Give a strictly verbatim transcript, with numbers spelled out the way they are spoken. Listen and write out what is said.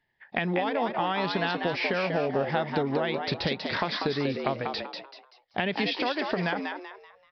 And why don't I, as an Apple shareholder, have the right to take custody of it? And if you started from that